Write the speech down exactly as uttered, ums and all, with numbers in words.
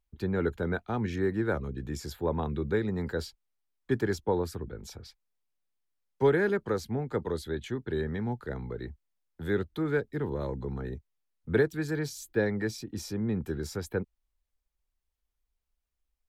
septynioliktame amžiuje gyveno didysis flamandų dailininkas Piteris Polas Rubensas. Porelė prasmunka pro svečių priėmimo kambarį, virtuvę ir valgomąjį. Bretvizeris stengiasi įsiminti visas ten